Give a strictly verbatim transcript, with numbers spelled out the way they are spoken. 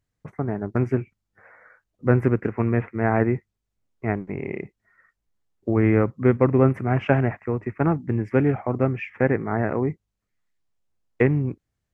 اصلا يعني بنزل بنزل بالتليفون مية في المية عادي يعني. وبرضه بنزل معايا شحن احتياطي، فانا بالنسبه لي الحوار ده مش فارق معايا قوي، ان